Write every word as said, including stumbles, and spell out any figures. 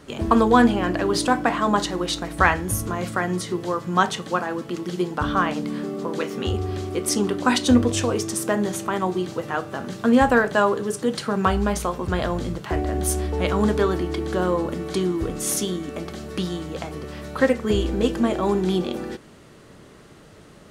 On the one hand, I was struck by how much I wished my friends, my friends who were much of what I would be leaving behind, were with me. It seemed a questionable choice to spend this final week without them. On the other, though, it was good to remind myself of my own independence, my own ability to go and do and see and be and critically make my own meaning.